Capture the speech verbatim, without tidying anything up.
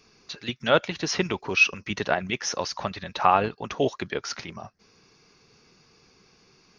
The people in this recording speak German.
liegt nördlich des Hindukusch und bietet einen Mix aus Kontinental- und Hochgebirgsklima.